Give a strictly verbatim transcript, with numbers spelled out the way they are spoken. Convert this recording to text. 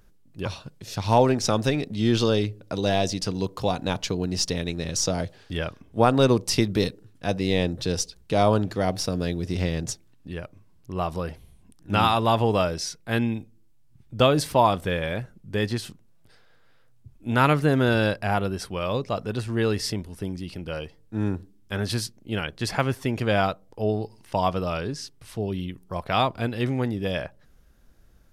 Yeah. If you're holding something, it usually allows you to look quite natural when you're standing there. So yeah, one little tidbit at the end, just go and grab something with your hands. Yeah, lovely. No, mm. I love all those. And those five there, they're just, none of them are out of this world. Like, they're just really simple things you can do. Mm. And it's just, you know, just have a think about all five of those before you rock up, and even when you're there.